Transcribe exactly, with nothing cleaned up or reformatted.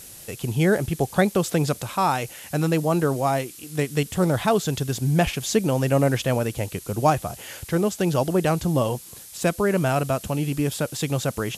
they can hear, and people crank those things up to high, and then they wonder why they, they turn their house into this mesh of signal, and they don't understand why they can't get good Wi-Fi. Turn those things all the way down to low, separate them out, about twenty decibels of signal separation,